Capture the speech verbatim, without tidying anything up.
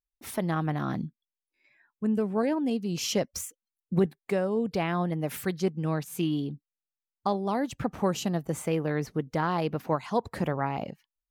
phenomenon. When the Royal Navy ships would go down in the frigid North Sea, a large proportion of the sailors would die before help could arrive.